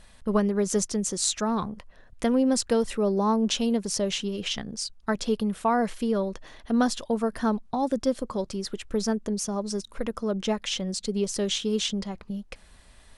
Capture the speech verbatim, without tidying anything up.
But when the resistance is strong, then we must go through a long chain of associations, are taken far afield, and must overcome all the difficulties which present themselves as critical objections to the association technique.